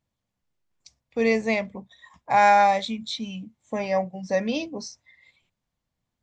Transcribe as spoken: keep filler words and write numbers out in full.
Por exemplo, a gente foi em alguns amigos